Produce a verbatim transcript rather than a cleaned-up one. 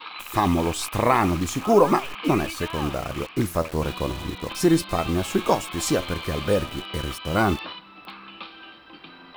Famolo strano di sicuro, ma non è secondario il fattore economico. Si risparmia sui costi sia perché alberghi e ristoranti